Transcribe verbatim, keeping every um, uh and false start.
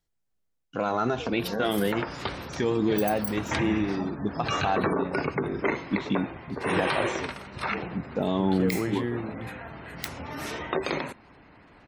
pra lá na frente também se orgulhar desse, do passado, né? Enfim, do que já passou. Então... Hoje...